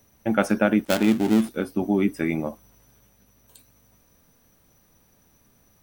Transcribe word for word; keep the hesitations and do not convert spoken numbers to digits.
Kazetaritzari buruz ez dugu hitz egingo.